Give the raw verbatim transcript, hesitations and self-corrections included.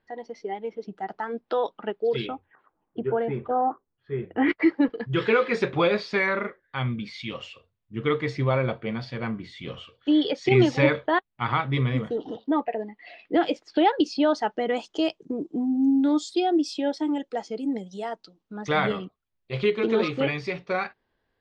esa necesidad de necesitar tanto recurso sí, y por sí, esto... Sí. Yo creo que se puede ser ambicioso. Yo creo que sí vale la pena ser ambicioso. Sí, es que Sin me ser... gusta... Ajá, dime, dime. No, perdona. No, estoy ambiciosa, pero es que no soy ambiciosa en el placer inmediato, más claro. bien. Es que yo creo que la diferencia que... está